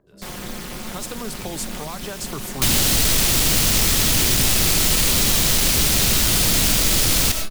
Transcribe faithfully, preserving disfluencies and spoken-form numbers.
Customers post projects for free.